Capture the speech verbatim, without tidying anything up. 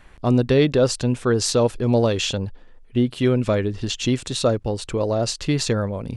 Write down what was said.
On the day destined for his self-immolation, Rikyū invited his chief disciples to a last tea ceremony.